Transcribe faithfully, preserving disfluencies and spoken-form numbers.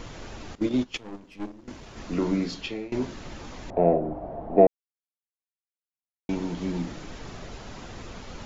Lee Chong-jin, Louise Chen, and Van Yi.